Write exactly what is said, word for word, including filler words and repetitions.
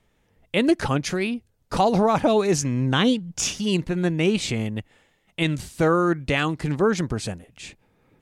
In the country, Colorado is nineteenth in the nation in third down conversion percentage.